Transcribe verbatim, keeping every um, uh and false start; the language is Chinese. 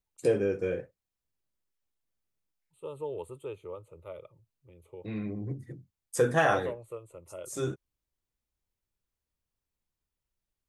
对对对，虽然说我是最喜欢陈太郎，没错，嗯，陈太郎高中生陈太郎。是